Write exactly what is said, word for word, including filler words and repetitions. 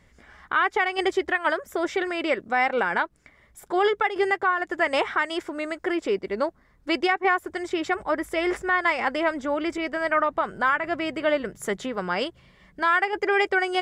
ആ ചടങ്ങിന്റെ ചിത്രങ്ങളും സോഷ്യൽ മീഡിയയിൽ വൈറലാണ്. സ്കൂളിൽ പഠിക്കുന്ന കാലത്ത് തന്നെ ഹനീഫ് മിമിക്രി ചെയ്തിരുന്നു. വിദ്യാഭ്യാസത്തിനു ശേഷം ഒരു സെയിൽസ്മാനായി അദ്ദേഹം ജോലി ചെയ്തതിനോടൊപ്പം നാടകവേദികളിലും സജീവമായി. നാടകത്തിലൂടെ തുടങ്ങിയ